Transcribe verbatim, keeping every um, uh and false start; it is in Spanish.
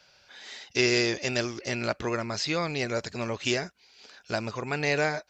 Eh, en el, en la programación y en la tecnología, la mejor manera